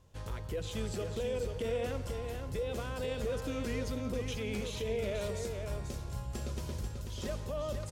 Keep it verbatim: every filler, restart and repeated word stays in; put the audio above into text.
I guess she's a player again, divining mysteries and books she shares. She'll put